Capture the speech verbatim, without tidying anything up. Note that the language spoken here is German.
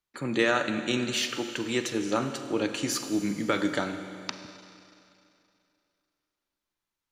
sekundär in ähnlich strukturierte Sand- oder Kiesgruben übergegangen.